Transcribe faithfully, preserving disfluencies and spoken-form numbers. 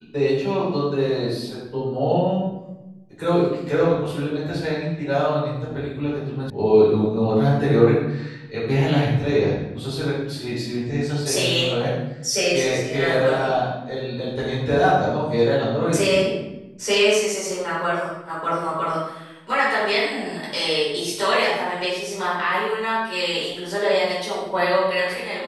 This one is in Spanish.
De hecho, donde se tomó, creo, que- creo que posiblemente se hayan inspirado en esta película que tú mencionas o en, en otras anteriores, en Viaje a las Estrellas. No sé si, rec- si, si viste esa serie alguna Sí, vez, sí, sí, que, sí, me que acuerdo. era el, el teniente Data, ¿no? Que era el androide. Sí, sí, sí, sí, sí, me acuerdo, me acuerdo, me acuerdo. Bueno, también eh, historias, también viejísimas. Hay una que incluso le habían hecho un juego, creo que en el